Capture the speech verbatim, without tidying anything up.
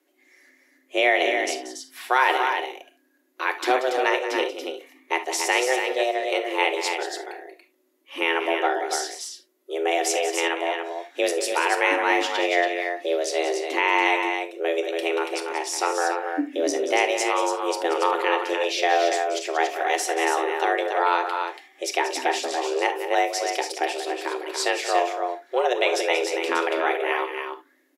Here it is, Friday, October the nineteenth, at the Sanger Theater in Hattiesburg. Hannibal Buress. You may have seen Hannibal. He was in Spider-Man last year. He was in Tag, the movie that came out this past summer. He was in Daddy's Home. He's been on all kinds of T V shows. He used to write for S N L and thirty Rock. He's got specials on Netflix. He's got specials on Comedy Central. One of the biggest names in comedy right now.